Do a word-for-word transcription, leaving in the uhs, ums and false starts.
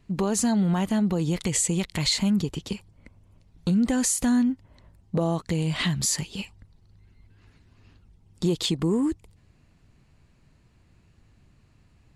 بازم اومدم با یه قصه قشنگ دیگه. این داستان باغ همسایه. یکی بود